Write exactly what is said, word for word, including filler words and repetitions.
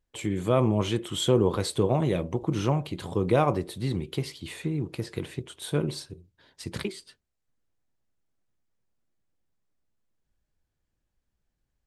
Tu vas manger tout seul au restaurant, il y a beaucoup de gens qui te regardent et te disent, mais qu'est-ce qu'il fait ou qu'est-ce qu'elle fait toute seule? C'est, c'est triste.